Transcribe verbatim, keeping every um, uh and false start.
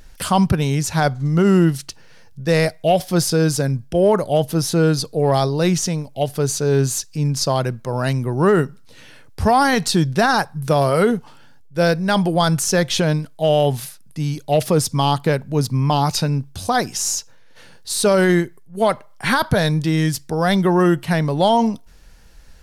companies have moved their offices and board offices or are leasing offices inside of Barangaroo. Prior to that, though, the number one section of the office market was Martin Place. So what happened is Barangaroo came along,